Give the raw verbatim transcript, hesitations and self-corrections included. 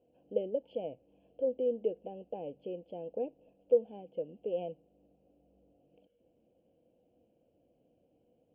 lên lớp trẻ. Thông tin được đăng tải trên trang web stomha chấm vn.